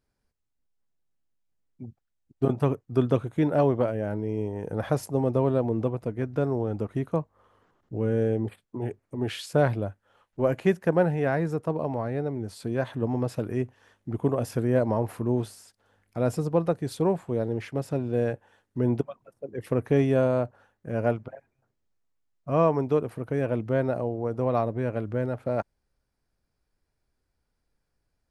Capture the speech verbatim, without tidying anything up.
دول دق- دول دقيقين قوي بقى يعني. انا حاسس ان هم دولة منضبطة جدا ودقيقة، ومش م- مش سهلة. واكيد كمان هي عايزة طبقة معينة من السياح، اللي هم مثلا ايه، بيكونوا اثرياء معاهم فلوس، على اساس برضك يصرفوا، يعني مش مثلا من دول مثلا افريقية آه، غلبانة. اه، من دول افريقية غلبانة او دول عربية غلبانة.